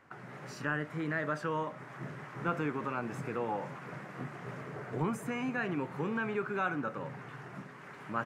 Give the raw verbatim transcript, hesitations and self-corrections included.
知られていない場所だということなんですけど、温泉以外にもこんな魅力があるんだと